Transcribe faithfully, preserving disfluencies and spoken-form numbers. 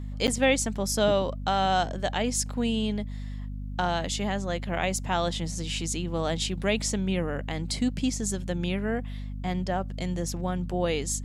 It's very simple. So uh, the Ice Queen, uh, she has like her ice palace. She says she's evil, and she breaks a mirror, and two pieces of the mirror end up in this one boy's